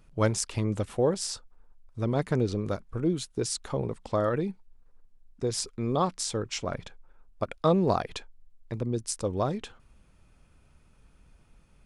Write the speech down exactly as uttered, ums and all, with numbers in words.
Whence came the force? The mechanism that produced this cone of clarity, this not searchlight, but unlight in the midst of light,